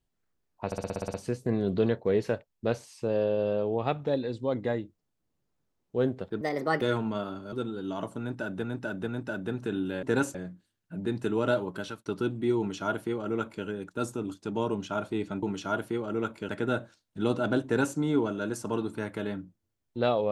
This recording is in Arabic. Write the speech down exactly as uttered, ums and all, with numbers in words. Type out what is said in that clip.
حسسني ان الدنيا كويسة بس آه، وهبدأ الاسبوع الجاي. وانت؟ تبدا الاسبوع الجاي. هم اللي اعرفه ان انت قدمت انت قدمت انت قدمت الترس، قدمت الورق وكشفت طبي ومش عارف ايه، وقالوا لك اجتزت الاختبار ومش عارف ايه، فانتم مش عارف ايه، وقالوا لك انت كده اللي هو اتقبلت رسمي ولا لسه برضو فيها كلام؟ لا